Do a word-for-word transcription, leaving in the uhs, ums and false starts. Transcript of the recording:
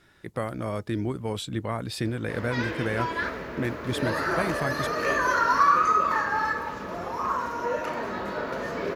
børn, og det er imod vores liberale sindelag, og hvad det kan være. Men hvis man rent faktisk